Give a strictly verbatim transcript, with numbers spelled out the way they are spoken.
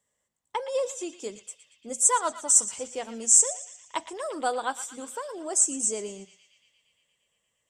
Am yal tikkelt, nettaɣ-d taṣebḥit iɣmisen akken ad nḍall ɣef tlufa n wass yezrin.